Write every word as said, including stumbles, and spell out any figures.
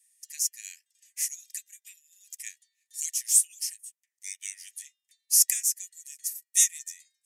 Сказка. Шутка прибаутка. Хочешь слушать? Подожди. Сказка будет впереди.